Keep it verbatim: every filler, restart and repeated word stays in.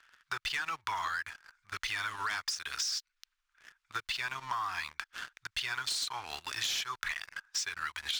the piano bard, the piano rhapsodist. The piano mind, the piano soul is Chopin, said Rubinstein.